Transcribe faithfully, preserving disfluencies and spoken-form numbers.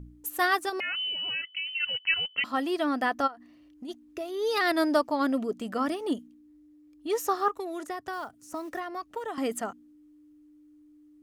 साँझमा हलिरहँदा त निकै आनन्दको अनुभूति गरेँ नि। यो सहरको ऊर्जा त सङ्क्रामक पो रहेछ।